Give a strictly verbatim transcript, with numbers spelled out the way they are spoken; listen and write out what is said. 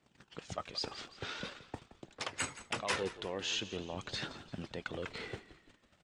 Go fuck yourself. All the doors should be locked. Let me take a look.